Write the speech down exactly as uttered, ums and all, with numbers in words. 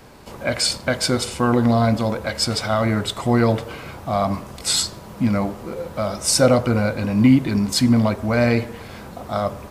Ex excess furling lines, all the excess halyards coiled, um, you know, uh, set up in a, in a neat and seaman-like way. Uh,